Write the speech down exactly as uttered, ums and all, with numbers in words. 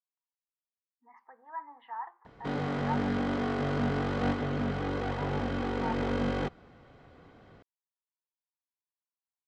Несподіваний жарт.